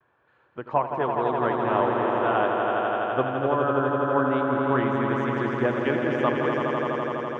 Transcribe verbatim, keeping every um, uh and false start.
The cocktail world right now is that the more ornate and crazy the Caesars get into something,